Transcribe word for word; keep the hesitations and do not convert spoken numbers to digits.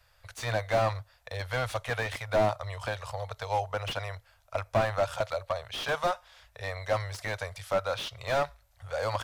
קצין אג"ם ומפקד היחידה המיוחדת ללוחמה בטרור בין השנים אלפיים ואחת ל-אלפיים ושבע, גם במסגרת האינתיפאדה השנייה, והיום